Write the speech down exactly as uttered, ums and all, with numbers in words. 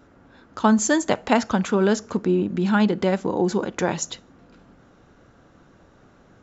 Concerns that pest controllers could be behind the deaths were also addressed